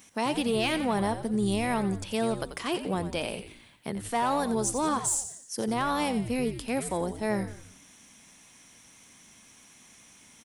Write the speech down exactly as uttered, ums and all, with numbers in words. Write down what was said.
Raggedy Ann went up in the air on the tail of a kite one day, and fell and was lost, so now I am very careful with her.